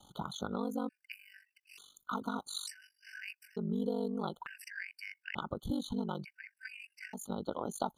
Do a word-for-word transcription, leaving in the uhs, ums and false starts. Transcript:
podcast journalism. I got the meeting, like, after I did my application and I did my writing test and I did all this stuff.